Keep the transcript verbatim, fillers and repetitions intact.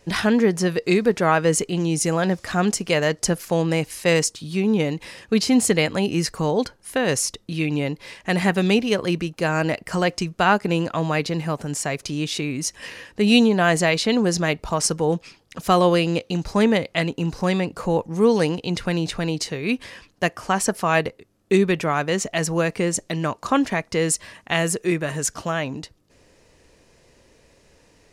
Hundreds of Uber drivers in New Zealand have come together to form their first union, which incidentally is called First Union, and have immediately begun collective bargaining on wage and health and safety issues. The unionisation was made possible following employment and employment court ruling in twenty twenty-two that classified Uber drivers as workers and not contractors, as Uber has claimed.